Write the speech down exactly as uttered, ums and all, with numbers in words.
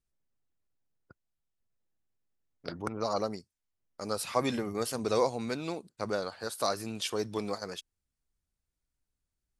البن ده عالمي. انا اصحابي اللي مثلا بدوقهم منه، طب يا اسطى عايزين شويه بن واحنا ماشيين.